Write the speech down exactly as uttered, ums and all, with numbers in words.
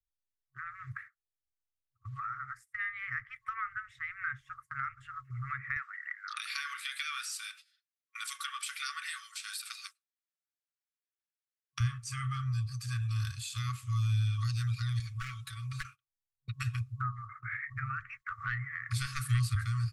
ممكن. والله بس يعني اكيد طبعا ده مش هيمنع الشخص اللي عنده شغف ان هو يحاول يعني. هيحاول كده كده، بس نفكر بقى بشكل عملي، هو مش هيستفاد حاجه. طيب سيبك بقى من حته الشغف وواحد يعمل حاجه بيحبها والكلام ده. هو اكيد طبعا يعني عشان احنا في مصر، فاهم؟